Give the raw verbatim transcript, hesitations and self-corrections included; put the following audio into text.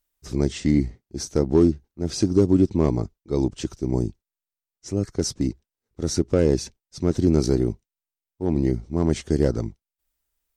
В ночи и с тобой навсегда будет мама, голубчик ты мой. Сладко спи, просыпаясь, смотри на зарю. Помни, мамочка рядом.